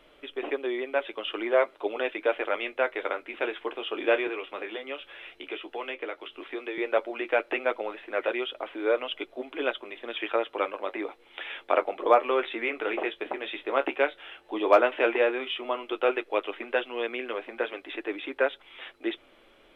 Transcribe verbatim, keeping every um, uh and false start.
La inspección de vivienda se consolida como una eficaz herramienta que garantiza el esfuerzo solidario de los madrileños y que supone que la construcción de vivienda pública tenga como destinatarios a ciudadanos que cumplen las condiciones fijadas por la normativa. Para comprobarlo, el SIVIN realiza inspecciones sistemáticas, cuyo balance al día de hoy suman un total de cuatrocientas nueve mil novecientas veintisiete visitas de